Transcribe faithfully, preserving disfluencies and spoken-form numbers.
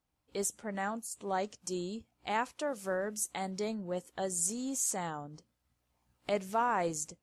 is pronounced like D after verbs ending with a Z sound. Advised